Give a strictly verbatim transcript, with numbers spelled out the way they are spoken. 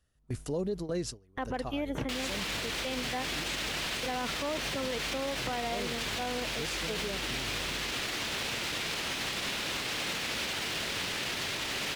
We floated lazily with the tide. A partir de los años setenta, trabajó sobre todo para el mercado exterior.